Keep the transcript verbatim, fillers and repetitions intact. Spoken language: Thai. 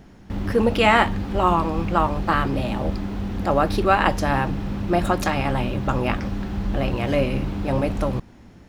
คือเมื่อกี้ลองลองตามแล้วแต่ว่าคิดว่าอาจจะไม่เข้าใจอะไรบางอย่างอะไรเงี้ยเลยยังไม่ตรง